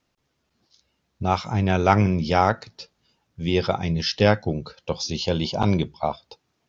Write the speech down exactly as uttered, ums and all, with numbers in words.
Nach einer langen Jagd wäre eine Stärkung doch sicherlich angebracht.